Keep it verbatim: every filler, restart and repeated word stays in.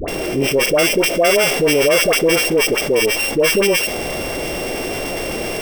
Importante para generar factores protectores. ¿Qué hacemos?